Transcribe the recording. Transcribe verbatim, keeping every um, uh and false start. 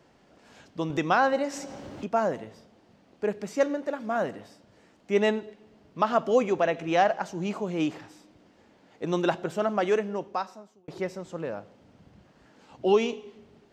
donde madres y padres, pero especialmente las madres, tienen más apoyo para criar a sus hijos e hijas, en donde las personas mayores no pasan su vejez en soledad. Hoy